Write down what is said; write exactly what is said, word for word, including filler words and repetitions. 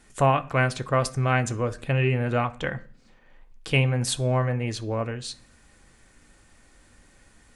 Thought glanced across the minds of both Kennedy and the doctor. Caiman swarm in these waters.